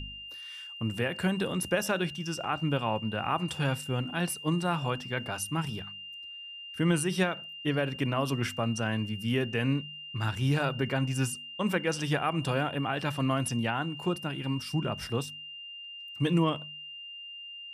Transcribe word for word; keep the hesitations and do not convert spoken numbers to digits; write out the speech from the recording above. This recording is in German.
Und wer könnte uns besser durch dieses atemberaubende Abenteuer führen als unser heutiger Gast Maria? Ich bin mir sicher, ihr werdet genauso gespannt sein wie wir, denn Maria begann dieses unvergessliche Abenteuer im Alter von neunzehn Jahren, kurz nach ihrem Schulabschluss. Mit nur